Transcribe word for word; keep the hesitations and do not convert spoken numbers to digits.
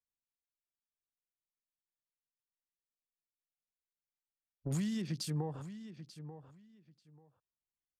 Oui, effectivement. Oui, effectivement. Oui, effectivement.